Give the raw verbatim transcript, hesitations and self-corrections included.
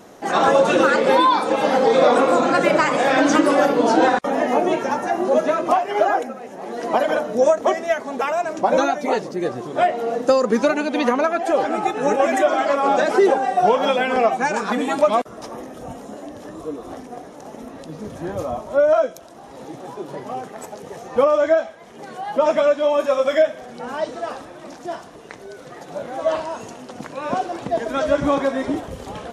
ঠিক আছে ঠিক আছে তো ওর ভিতরে ঢুকে তুমি ঝামেলা করছো। চলো দেখে চল কারা জমা চলো দেখে कितना जल्द हो गया देखी।